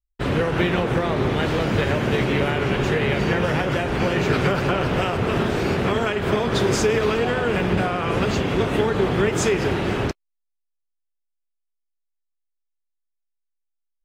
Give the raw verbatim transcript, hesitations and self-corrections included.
There will be no problem. I'd love to help dig you out of a tree. I've never had that pleasure. All right, folks, we'll see you later, and uh, let's look forward to a great season.